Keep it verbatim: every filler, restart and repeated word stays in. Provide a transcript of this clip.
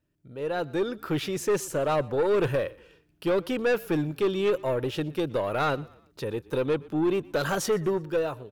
मेरा दिल खुशी से सराबोर है क्योंकि मैं फ़िल्म के लिए ऑडिशन के दौरान चरित्र में पूरी तरह से डूब गया हूँ।